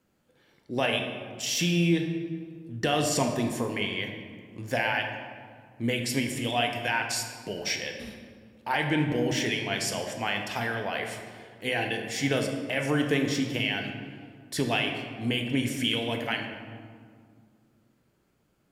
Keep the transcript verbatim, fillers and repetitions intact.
like, she does something for me that makes me feel like that's bullshit. I've been bullshitting myself my entire life, and she does everything she can to, like, make me feel like I'm